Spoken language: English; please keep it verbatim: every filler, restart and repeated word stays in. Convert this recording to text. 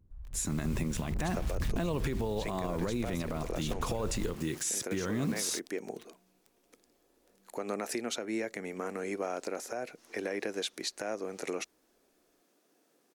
And, and things like that. And a lot of people are raving about the quality of the experience. Cuando nací no sabía que mi mano iba a trazar el aire despistado entre los